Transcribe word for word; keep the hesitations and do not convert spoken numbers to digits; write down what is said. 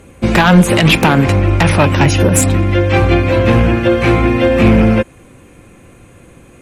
ganz entspannt erfolgreich wirst.